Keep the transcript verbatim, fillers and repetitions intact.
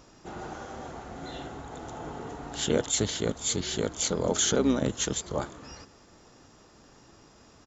сердце сердце сердце волшебное чудо